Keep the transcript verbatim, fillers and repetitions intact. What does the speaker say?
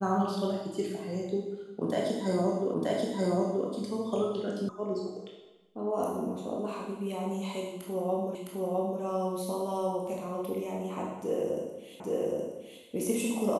عمل صالح كتير في حياته، وده أكيد هيعود له ده أكيد هيعود له، أكيد هو خلاص دلوقتي خالص برضه. هو ما شاء الله حبيبي يعني حِج وعُمر وعُمرة وصلاة، وكان على طول يعني حد د ما يسيبش القرآن